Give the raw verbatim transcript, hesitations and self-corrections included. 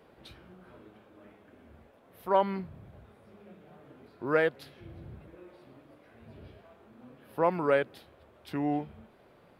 from red from red to